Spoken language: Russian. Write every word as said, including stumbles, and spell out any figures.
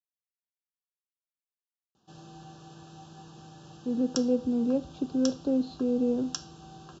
великолепный век четвертая серия